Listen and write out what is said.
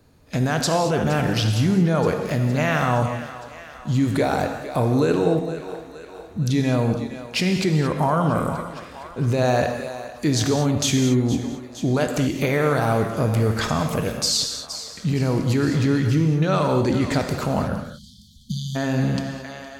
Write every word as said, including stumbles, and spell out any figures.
And that's all that matters. You know it. And now you've got a little, you know, chink in your armor that is going to let the air out of your confidence. You know, you're, you're, you know that you cut the corner. And